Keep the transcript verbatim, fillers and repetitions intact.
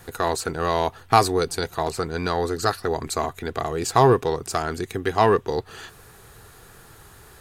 a call centre or has worked in a call centre knows exactly what I'm talking about. It's horrible at times. It can be horrible.